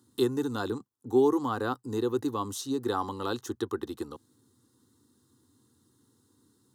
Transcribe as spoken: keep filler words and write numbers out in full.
എന്നിരുന്നാലും, ഗോറുമാര നിരവധി വംശീയ ഗ്രാമങ്ങളാൽ ചുറ്റപ്പെട്ടിരിക്കുന്നു.